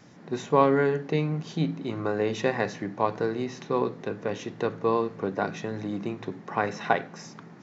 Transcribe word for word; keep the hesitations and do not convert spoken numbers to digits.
the sweltering heat in Malaysia has reportedly slowed the vegetable production leading to price hikes